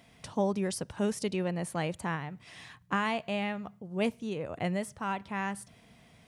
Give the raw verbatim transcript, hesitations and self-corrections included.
told you're supposed to do in this lifetime. I am with you. And this podcast